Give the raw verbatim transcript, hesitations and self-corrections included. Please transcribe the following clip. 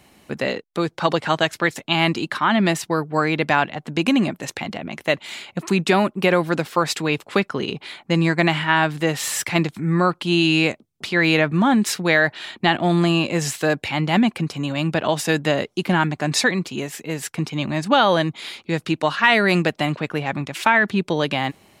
that both public health experts and economists were worried about at the beginning of this pandemic, that if we don't get over the first wave quickly, then you're going to have this kind of murky period of months where not only is the pandemic continuing, but also the economic uncertainty is, is continuing as well. And you have people hiring, but then quickly having to fire people again.